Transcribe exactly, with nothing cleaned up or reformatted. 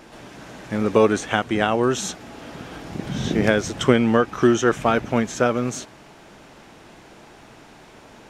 And the boat is Happy Hours. She has a twin Merc Cruiser five point sevens.